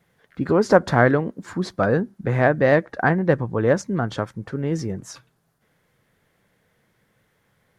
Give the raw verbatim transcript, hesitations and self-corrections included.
Die größte Abteilung, Fußball, beherbergt eine der populärsten Mannschaften Tunesiens.